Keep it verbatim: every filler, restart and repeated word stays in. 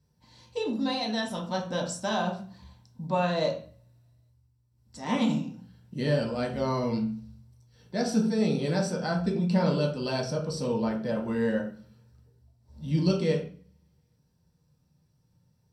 He may have done some fucked up stuff, but dang. Yeah, like um, that's the thing, and that's a, I think we kind of left the last episode like that, where you look at